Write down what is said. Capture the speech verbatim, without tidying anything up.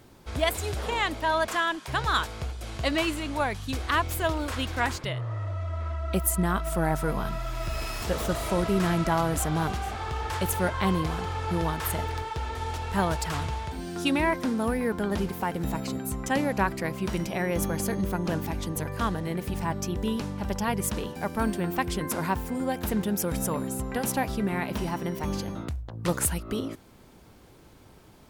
Yes, you can, Peloton. Come on. Amazing work. You absolutely crushed it. It's not for everyone, but for forty-nine dollars a month, it's for anyone who wants it. Peloton. Humira can lower your ability to fight infections. Tell your doctor if you've been to areas where certain fungal infections are common and if you've had T B, hepatitis B, are prone to infections or have flu-like symptoms or sores. Don't start Humira if you have an infection. Looks like beef.